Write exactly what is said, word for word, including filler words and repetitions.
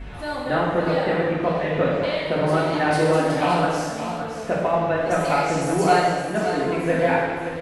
ng productivity pag-ikot sa mga ginagawa ng Bawas sa pambansang kasunduan ng Puting Dagat.